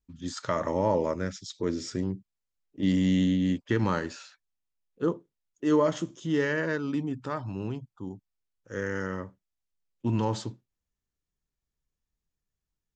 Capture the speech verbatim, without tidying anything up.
de escarola, né? Essas coisas assim. E que mais? Eu, eu acho que é limitar muito o nosso